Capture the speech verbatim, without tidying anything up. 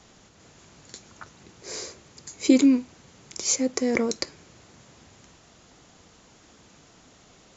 фильм десятая рота